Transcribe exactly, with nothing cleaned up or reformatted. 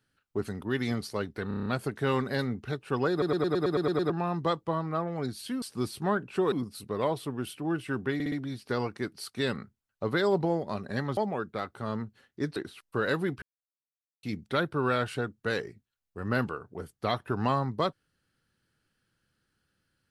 with ingredients like dimethicone and petrolatum. Mom Butt Balm not only suits the smart choice, but also restores your baby's delicate skin. Available on Amazon, Walmart dot com. It's for every keep diaper rash at bay. Remember, with Doctor Mom Butt